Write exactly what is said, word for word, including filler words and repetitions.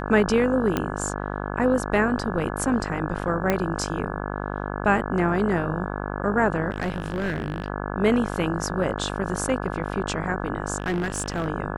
My dear Louise, I was bound to wait some time before writing to you, but now I know, or rather I have learned, many things which, for the sake of your future happiness, I must tell you.